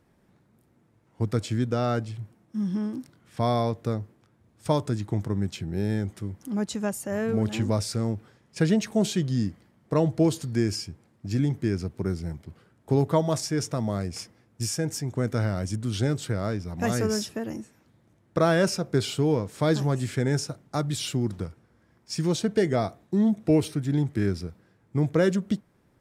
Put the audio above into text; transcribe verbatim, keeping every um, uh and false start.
rotatividade, uhum. falta, falta de comprometimento, motivação. motivação. Né? Se a gente conseguir, para um posto desse, de limpeza, por exemplo, colocar uma cesta a mais de cento e cinquenta reais e duzentos reais a mais... Faz toda a diferença. Para essa pessoa, faz, faz uma diferença absurda. Se você pegar um posto de limpeza num prédio pequeno,